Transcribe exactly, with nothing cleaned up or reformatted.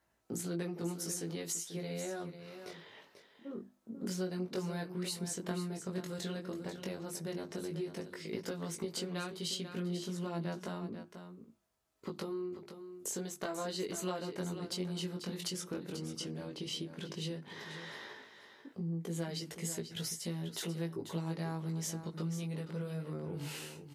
vzhledem k tomu, co se děje v Sýrii a vzhledem k tomu, jak už jsme se tam jako vytvořili kontakty a vazby na ty lidi, tak je to vlastně čím dál těžší pro mě to zvládat a potom se mi stává, že i zvládat ten obyčejný život tady v Česku je pro mě čím dál těžší, protože ty zážitky si prostě člověk ukládá a oni se potom někde projevují.